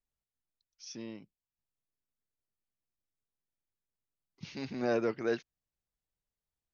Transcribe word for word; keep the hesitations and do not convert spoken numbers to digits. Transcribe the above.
Sim. É, Doc Dead